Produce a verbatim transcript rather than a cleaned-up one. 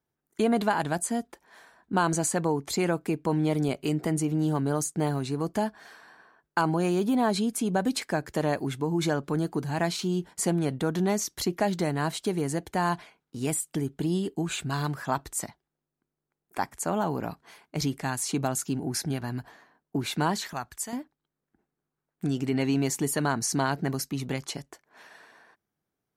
Je mi dvacet dva, mám za sebou tři roky poměrně intenzivního milostného života a moje jediná žijící babička, které už bohužel poněkud haraší, se mě dodnes při každé návštěvě zeptá, jestli prý už mám chlapce. Tak co, Lauro, říká s šibalským úsměvem, už máš chlapce? Nikdy nevím, jestli se mám smát nebo spíš brečet.